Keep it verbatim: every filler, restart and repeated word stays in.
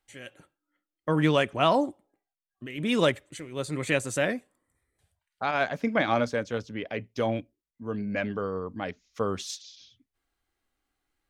shit. Or were you like, well, maybe, like, should we listen to what she has to say? Uh, I think my honest answer has to be, I don't remember my first